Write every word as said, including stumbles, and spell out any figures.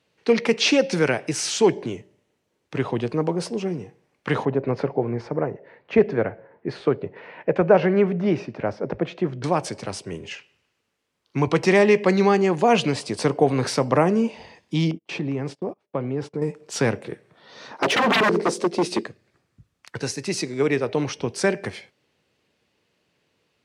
Только четверо из сотни приходят на богослужение, приходят на церковные собрания. Четверо из сотни. Это даже не в десять раз, это почти в двадцать раз меньше. Мы потеряли понимание важности церковных собраний и членства в поместной церкви. О чем говорит эта статистика? Эта статистика говорит о том, что церковь